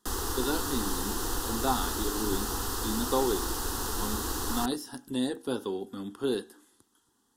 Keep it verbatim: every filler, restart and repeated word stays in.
Byddai'r rheini'n yn dda i rywun di Nadolig, ond wnaeth neb feddwl mewn pryd.